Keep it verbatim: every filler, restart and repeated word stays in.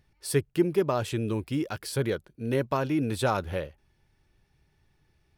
سکم کے باشندوں کی اکثریت نیپالی نژاد ہے۔